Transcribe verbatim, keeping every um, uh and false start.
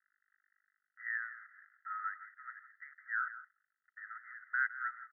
And uh, he's going to stay here, and I'll use the back room